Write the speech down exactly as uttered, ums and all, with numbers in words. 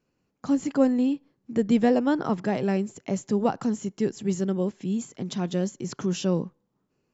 consequently the development of guidelines as to what constitutes reasonable fees and charges is crucial